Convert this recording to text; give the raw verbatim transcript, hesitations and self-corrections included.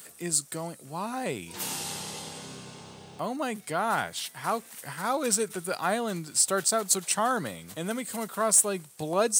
is going... Why? Oh my gosh. How how is it that the island starts out so charming? And then we come across, like, blood